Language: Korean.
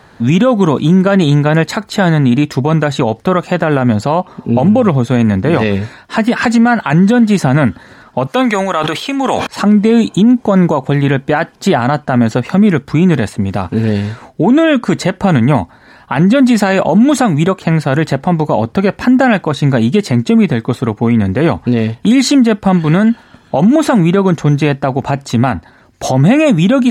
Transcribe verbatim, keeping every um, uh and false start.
위력으로 인간이 인간을 착취하는 일이 두 번 다시 없도록 해달라면서 음. 엄벌을 호소했는데요. 네. 하지, 하지만 안전지사는 어떤 경우라도 힘으로 상대의 인권과 권리를 빼앗지 않았다면서 혐의를 부인을 했습니다. 네. 오늘 그 재판은요. 안전지사의 업무상 위력 행사를 재판부가 어떻게 판단할 것인가 이게 쟁점이 될 것으로 보이는데요. 네. 일 심 재판부는 업무상 위력은 존재했다고 봤지만 범행의 위력이